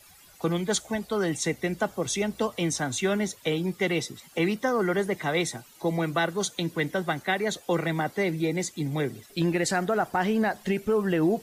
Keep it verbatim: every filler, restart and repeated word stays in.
con un descuento del setenta por ciento en sanciones e intereses. Evita dolores de cabeza, como embargos en cuentas bancarias o remate de bienes inmuebles, ingresando a la página doble u doble u doble u